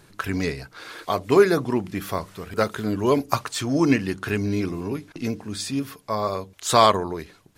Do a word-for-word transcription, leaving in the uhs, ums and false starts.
Crimeea. A doilea grup de factori, dacă ne luăm acțiunile Kremlinului, inclusiv a țarului,